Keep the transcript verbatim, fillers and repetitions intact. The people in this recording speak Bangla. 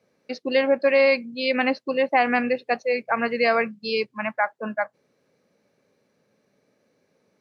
স্কুলের ভেতরে গিয়ে মানে স্কুলের স্যার ম্যামদের কাছে আমরা যদি আবার গিয়ে মানে প্রাক্তন প্রাক্তন